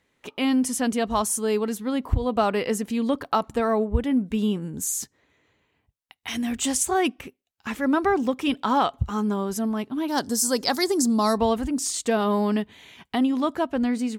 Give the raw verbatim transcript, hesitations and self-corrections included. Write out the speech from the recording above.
into Sentinel Apostolae, what is really cool about it is if you look up, there are wooden beams. And they're just like, I remember looking up on those. And I'm like, oh my God, this is like, everything's marble, everything's stone. And you look up and there's these